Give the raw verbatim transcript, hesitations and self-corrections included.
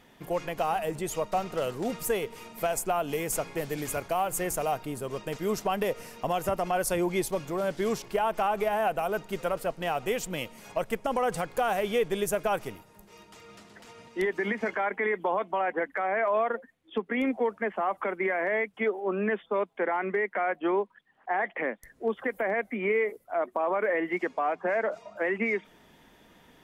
Court ने कहा LG स्वतंत्र रूप से फैसला ले सकते हैं, दिल्ली सरकार से सलाह की जरूरत नहीं। पीयूष पांडे हमारे साथ, हमारे सहयोगी इस वक्त जुड़े हैं। पीयूष, क्या कहा गया है अदालत की तरफ से अपने आदेश में और कितना बड़ा झटका है ये दिल्ली सरकार के लिए? ये दिल्ली सरकार के लिए बहुत बड़ा झटका है और सुप्रीम कोर्ट ने साफ कर दिया है कि उन्नीस सौ तिरानवे का जो एक्ट है उसके तहत ये पावर एलजी के पास है। एलजी इस